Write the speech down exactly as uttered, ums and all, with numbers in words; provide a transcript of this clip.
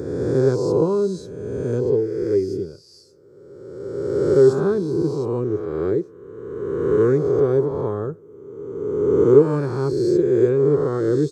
That's mental laziness. There's times this is wonderful, right? Learning to drive a car. You don't want to have to sit in the car every